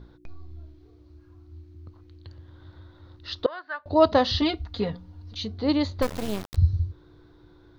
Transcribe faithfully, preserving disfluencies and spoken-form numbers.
что за код ошибки четыреста три?